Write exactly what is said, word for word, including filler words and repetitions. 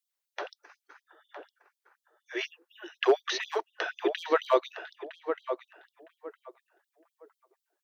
Vinden tok seg opp utover dagen.